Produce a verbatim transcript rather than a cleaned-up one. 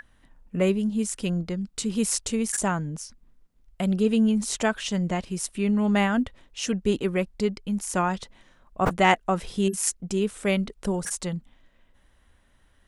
leaving his kingdom to his two sons, and giving instruction that his funeral mound should be erected in sight of that of his dear friend Thorsten.